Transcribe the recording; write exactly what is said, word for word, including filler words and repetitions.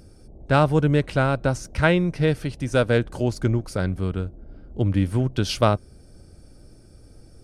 Da wurde mir klar, dass kein Käfig dieser Welt groß genug sein würde, um die Wut des Schwarzen